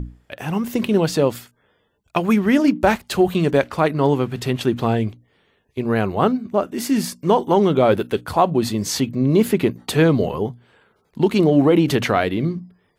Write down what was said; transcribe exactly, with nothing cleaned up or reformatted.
And I'm thinking to myself, are we really back talking about Clayton Oliver potentially playing in round one? Like, this is not long ago that the club was in significant turmoil, looking already to trade him.